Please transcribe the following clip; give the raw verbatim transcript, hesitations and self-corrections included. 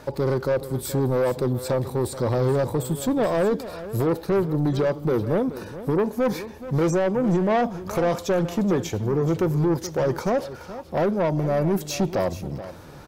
Ատերեկատվությունը, ատելության խոսքը, հայհոյախոսությունը այդ որդերն ու միջատներն են, որոնք որ մեզանում հիմա խրախճանքի մեջ են, որովհետև լուրջ պայքար այն ամենայնիվ չի տարվում։